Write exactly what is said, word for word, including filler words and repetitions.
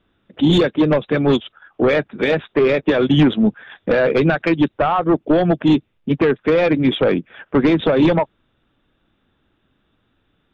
E aqui nós temos o S T F-alismo. É inacreditável como que interfere nisso aí, porque isso aí é uma